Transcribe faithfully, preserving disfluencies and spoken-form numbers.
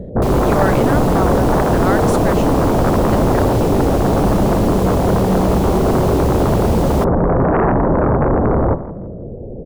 You are in our power and our discretion and